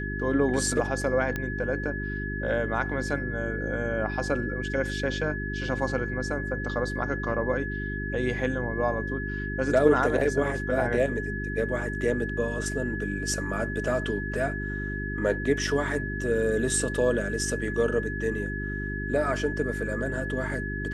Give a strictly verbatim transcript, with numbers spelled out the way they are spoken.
تقول له بص ده بالظبط. حصل واحد اتنين تلاتة. آه، معاك مثلا آه، حصل مشكلة في الشاشة، الشاشة فصلت مثلا، فانت خلاص معاك الكهربائي هيجي يحل الموضوع على طول. لازم لا تكون وانت عامل جايب حسابك في واحد كل بقى الحاجات دي. جامد، انت جايب واحد جامد بقى اصلا بالسماعات بتاعته وبتاع. ما تجيبش واحد آه، لسه طالع لسه بيجرب الدنيا. لا عشان تبقى في الامان هات واحد